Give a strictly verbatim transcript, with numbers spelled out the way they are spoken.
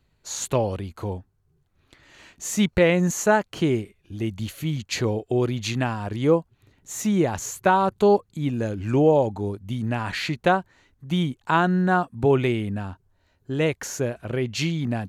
storico. Si pensa che l'edificio originario sia stato il luogo di nascita di Anna Bolena, l'ex regina